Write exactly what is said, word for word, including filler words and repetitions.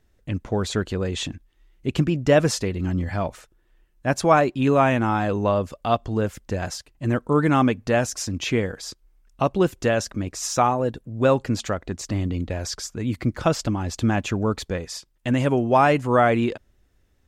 and poor circulation. It can be devastating on your health. That's why Eli and I love Uplift Desk and their ergonomic desks and chairs. Uplift Desk makes solid, well-constructed standing desks that you can customize to match your workspace. And they have a wide variety